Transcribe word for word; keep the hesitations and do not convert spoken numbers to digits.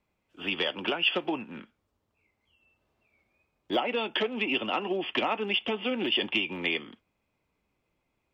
Sie werden gleich verbunden. Leider können wir Ihren Anruf gerade nicht persönlich entgegennehmen.